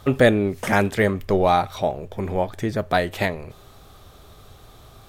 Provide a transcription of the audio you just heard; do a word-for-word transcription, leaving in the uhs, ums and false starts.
มันเป็นการเตรียมตัวของคุณฮวกที่จะไปแข่ง